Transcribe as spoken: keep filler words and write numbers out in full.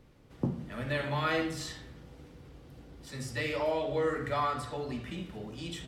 Now in their minds, since they all were God's holy people, each